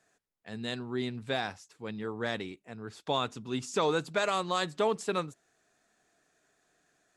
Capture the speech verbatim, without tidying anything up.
and then reinvest when you're ready and responsibly. So that's BetOnline. Don't sit on the